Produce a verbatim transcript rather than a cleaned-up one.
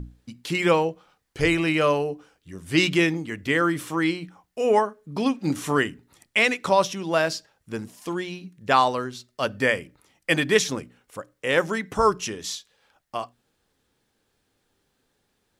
keto, paleo, you're vegan, you're dairy-free, or gluten-free. And it costs you less than three dollars a day. And additionally, for every purchase, uh,